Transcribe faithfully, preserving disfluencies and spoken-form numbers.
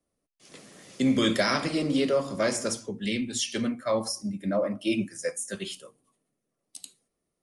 In Bulgarien jedoch weist das Problem des Stimmenkaufs in die genau entgegengesetzte Richtung.